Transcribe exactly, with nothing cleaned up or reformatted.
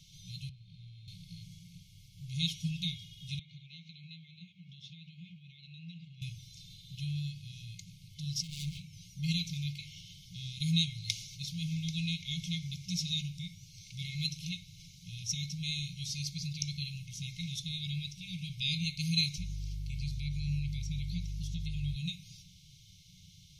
महेश कुंटी जिला खगड़िया के रहने वाले हैं, और दूसरे जो है वो राजनंदन कुमार जो तुलसी में मेरा थाना के रहने वाले। इसमें हम लोगों ने आठ लाख बत्तीस हज़ार रुपये बरामद किए, साथ में जो सी एस पी संचालक की जो मोटरसाइकिल उसको भी बरामद किया, और जो बैग ये कह रहे थे कि जिस बैग में उन्होंने पैसा रखा था उसको भी हम लोगों ने